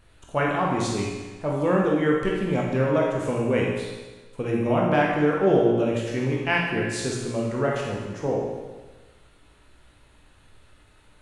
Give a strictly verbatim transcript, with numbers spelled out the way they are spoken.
quite obviously, have learned that we are picking up their electrophone waves, for they've gone back to their old but extremely accurate system of directional control.